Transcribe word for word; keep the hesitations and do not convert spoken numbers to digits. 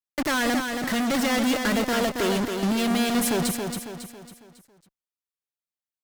താളം ഖണ്ഡജാതി അടതാളത്തെയും നിയമേന സൂചിപ്പിച്ചു.